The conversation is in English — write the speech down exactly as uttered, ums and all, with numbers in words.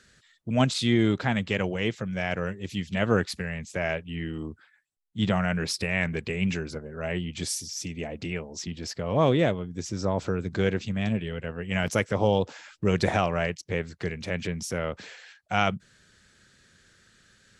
once you kind of get away from that, or if you've never experienced that, you you don't understand the dangers of it, right? You just see the ideals. You just go, oh yeah, well, this is all for the good of humanity or whatever. You know, it's like the whole road to hell, right? It's paved with good intentions. So, uh,